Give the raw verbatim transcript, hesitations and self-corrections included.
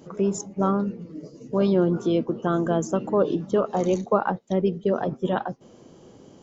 Chris Brown we yongeye gutangaza ko ibyo aregwa atari byo agira ati